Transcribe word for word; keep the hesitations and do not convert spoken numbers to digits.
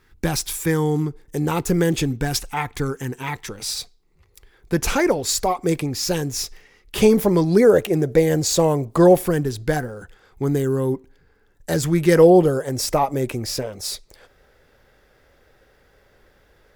Best Film, and not to mention Best Actor and Actress. The title, Stop Making Sense, came from a lyric in the band's song Girlfriend is Better, when they wrote, "As we get older and stop making sense."